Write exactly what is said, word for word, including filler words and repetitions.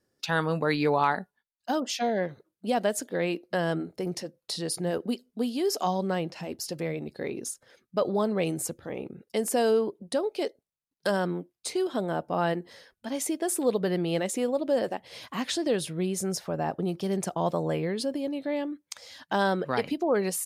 determine where you are? Oh, sure. Yeah, that's a great um, thing to, to just note. We we use all nine types to varying degrees, but one reigns supreme. And so don't get um, too hung up on, but I see this a little bit in me and I see a little bit of that. Actually, there's reasons for that when you get into all the layers of the Enneagram. Um, right. If people were just